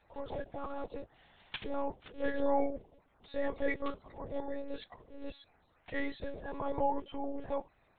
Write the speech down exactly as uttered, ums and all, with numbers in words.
Of course, I found out that, you know, literal sandpaper or Henry in this in this case and, and my motor tool would help